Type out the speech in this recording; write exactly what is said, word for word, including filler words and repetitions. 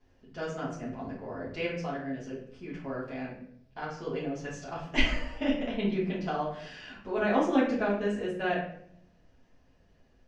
does not skimp on the gore. David Sodergren is a huge horror fan, absolutely knows his stuff, and you can tell. But what I also liked about this is that